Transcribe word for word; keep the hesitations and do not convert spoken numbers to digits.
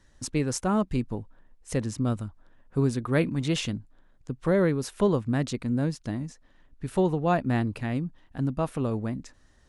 "Must be the Star People," said his mother, who was a great magician. The prairie was full of magic in those days, before the white man came and the buffalo went.